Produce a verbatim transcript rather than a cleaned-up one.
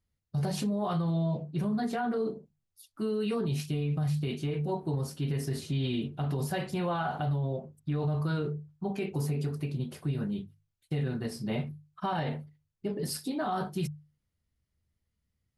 私も、あの、いろんなジャンル聞くようにしていまして、J-ジェイポップ も好きですし、あと最近は、あの、洋楽も結構積極的に聞くようにしてるんですね。はい。やっぱり好きなアーティスト